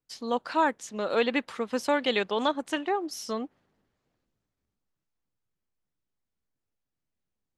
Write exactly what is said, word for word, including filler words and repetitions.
Lockhart mı? Öyle bir profesör geliyordu. Onu hatırlıyor musun?